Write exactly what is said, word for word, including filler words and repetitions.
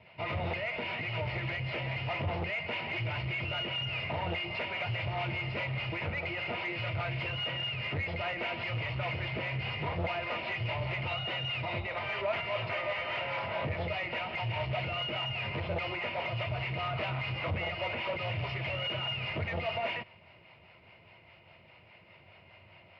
Around it, we go correct. Around it, we got England. All in check, we got them all in check. With the big ears to raise the consciousness. Freestyle and you get up with them. Rock while rocking for the content. And we never be run for the head. This guy now come out the lava. This is how we come out of the corner. Don't be a woman, go down, push it further. When it's about